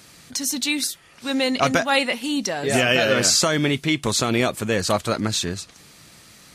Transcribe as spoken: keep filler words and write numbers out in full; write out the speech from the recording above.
to seduce women I in bet, the way that he does. Yeah, yeah, yeah, yeah. There's so many people signing up for this after that message.